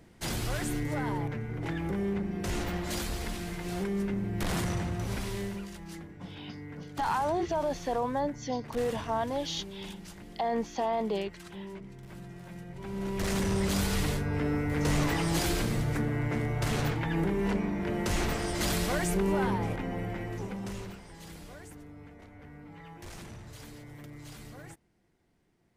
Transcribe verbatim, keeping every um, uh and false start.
First blood. The island's other settlements include Harnish and Sandig. First blood.